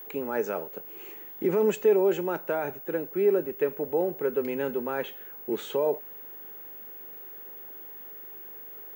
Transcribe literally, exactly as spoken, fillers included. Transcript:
um pouquinho mais alta. E vamos ter hoje uma tarde tranquila, de tempo bom, predominando mais o sol.